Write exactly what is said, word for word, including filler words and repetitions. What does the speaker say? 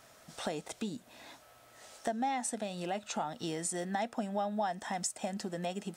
plate B. The mass of an electron is nine point one one times ten to the negative